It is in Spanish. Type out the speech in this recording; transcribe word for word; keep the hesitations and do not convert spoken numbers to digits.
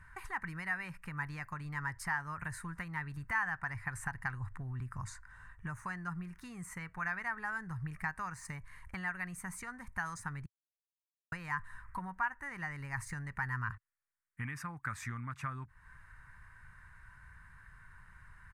Es la primera vez que María Corina Machado resulta inhabilitada para ejercer cargos públicos. Lo fue en dos mil quince por haber hablado en dos mil catorce en la Organización de Estados Americanos O E A como parte de la delegación de Panamá. En esa ocasión, Machado